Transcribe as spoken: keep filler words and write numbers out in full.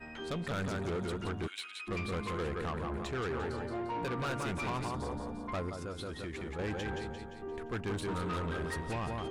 Some kinds of goods are produced from such very common materials that it might seem possible, by the substitution of agents, to produce an unlimited supply.